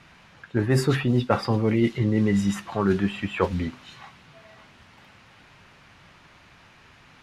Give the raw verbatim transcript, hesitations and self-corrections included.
Le vaisseau finit par s'envoler et Némésis prend le dessus sur Bee.